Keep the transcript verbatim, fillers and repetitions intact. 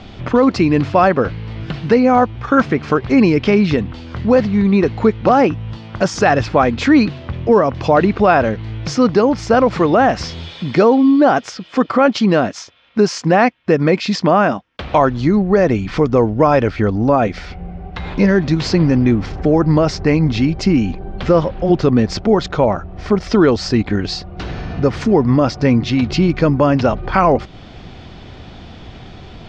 protein and fiber. They are perfect for any occasion, whether you need a quick bite, a satisfying treat, or a party platter. So don't settle for less. Go nuts for Crunchy Nuts, the snack that makes you smile. Are you ready for the ride of your life? Introducing the new Ford Mustang G T, the ultimate sports car for thrill seekers. The Ford Mustang G T combines a powerful